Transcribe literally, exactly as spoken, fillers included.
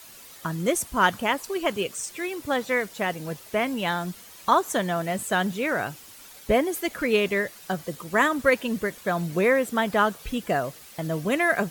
On this podcast, we had the extreme pleasure of chatting with Ben Young, also known as Sanjira. Ben is the creator of the groundbreaking brick film Where Is My Dog Pico, and the winner of